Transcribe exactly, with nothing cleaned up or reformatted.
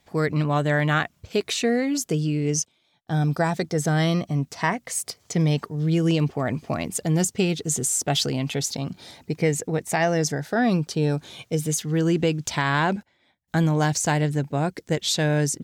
important. While there are not pictures, they use um, graphic design and text to make really important points. And this page is especially interesting because what Sila is referring to is this really big tab on the left side of the book that shows